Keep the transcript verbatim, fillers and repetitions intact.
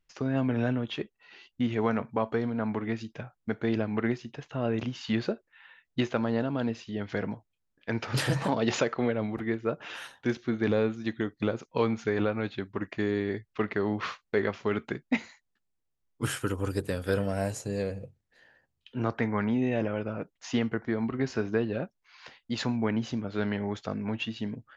estuve de hambre en la noche y dije, bueno, voy a pedirme una hamburguesita. Me pedí la hamburguesita, estaba deliciosa y esta mañana amanecí enfermo. Entonces no vayas a comer hamburguesa después de las, yo creo que las once de la noche porque, porque, uff, pega fuerte. Uf, pero ¿por qué te enfermas? eh? No tengo ni idea, la verdad. Siempre pido hamburguesas de allá y son buenísimas, a mí me gustan muchísimo.